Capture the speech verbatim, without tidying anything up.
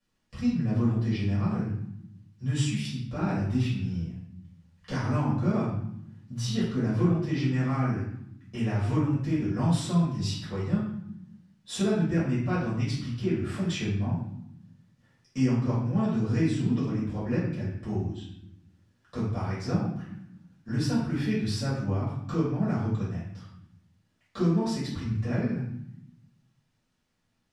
prime la volonté générale ne suffit pas à la définir. Car là encore, dire que la volonté générale est la volonté de l'ensemble des citoyens, cela ne permet pas d'en expliquer le fonctionnement et encore moins de résoudre les problèmes qu'elle pose, comme par exemple le simple fait de savoir comment la reconnaître. Comment s'exprime-t-elle?